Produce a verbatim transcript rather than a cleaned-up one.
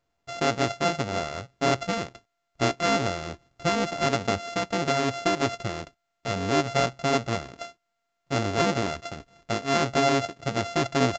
For this reservoir, repeat, the arrow comes out of the secondary service tank and moves out to the branch. In one direction, the air goes to the system's